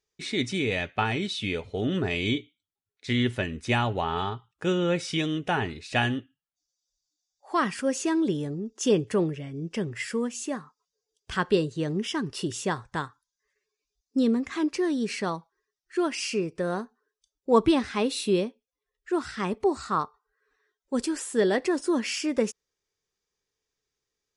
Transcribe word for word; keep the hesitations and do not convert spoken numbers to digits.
世界白雪红梅，脂粉佳娃歌兴淡山。话说香菱见众人正说笑，她便迎上去笑道：你们看这一首，若使得，我便还学；若还不好，我就死了这作诗的。